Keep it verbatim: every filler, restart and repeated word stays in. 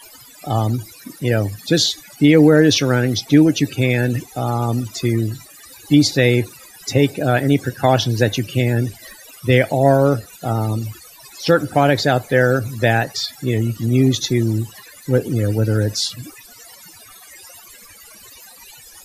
Um, you know, just be aware of your surroundings. Do what you can um, to be safe. Take uh, any precautions that you can. There are um, certain products out there that you know you can use to, you know, whether it's